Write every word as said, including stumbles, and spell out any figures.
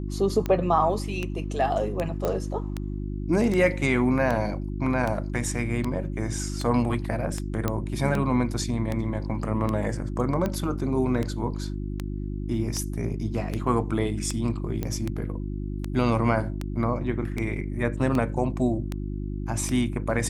su super mouse y teclado y bueno, todo esto? No diría que una, una P C gamer, que es, son muy caras, pero quizá en algún momento sí me anime a comprarme una de esas. Por el momento solo tengo una Xbox y este y ya, y juego Play cinco y así, pero lo normal, ¿no? Yo creo que ya tener una compu así que parece